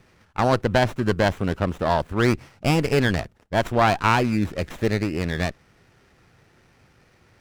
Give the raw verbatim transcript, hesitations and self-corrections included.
I want the best of the best when it comes to all three, and internet. That's why I use Xfinity Internet.